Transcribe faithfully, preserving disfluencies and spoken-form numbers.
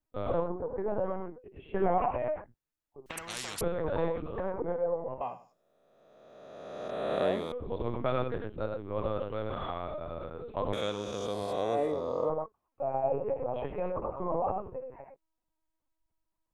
الشله رايح مع بعض. ايوه والله فعلا ولا شويه مع اصحابك. ايوه عشان كده